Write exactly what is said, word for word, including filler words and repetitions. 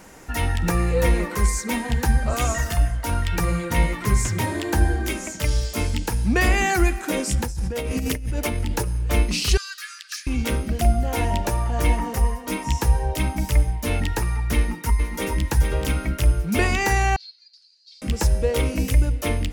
Merry Christmas. Oh. Merry Christmas. Merry Christmas, baby. You should treat me nice. Merry Christmas, baby.